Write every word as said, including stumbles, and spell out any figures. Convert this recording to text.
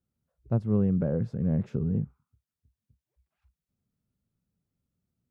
That's really embarrassing, actually.